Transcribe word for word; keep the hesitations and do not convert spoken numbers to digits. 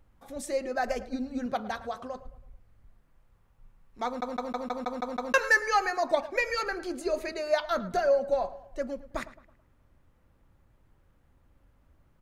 foncer de bagaille une pas d'accord avec l'autre. Même yo même encore, même yo même qui dit au fédéré en dedans encore, t'es bon pas.